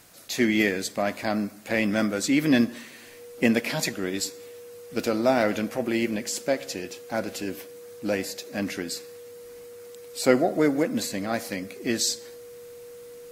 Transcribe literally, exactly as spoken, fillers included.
two years by campaign members, even in, in the categories that allowed and probably even expected additive-laced entries. So what we're witnessing, I think, is